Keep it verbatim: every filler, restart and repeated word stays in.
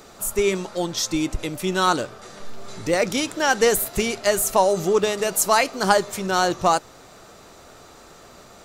und steht im Finale. Der Gegner des T S V wurde in der zweiten Halbfinalpartie